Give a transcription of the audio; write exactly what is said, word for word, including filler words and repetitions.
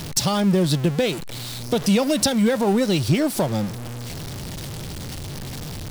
time there's a debate. But the only time you ever really hear from him